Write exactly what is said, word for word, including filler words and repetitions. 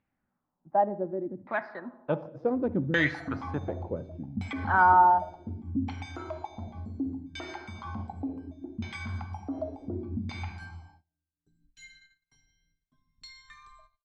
That is a very good question. That sounds like a very specific question. Uh,